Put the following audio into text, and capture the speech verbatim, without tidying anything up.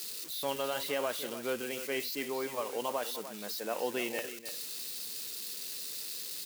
sonradan şeye başladım. Wuthering Waves diye bir oyun var. Ona başladım mesela. O da yine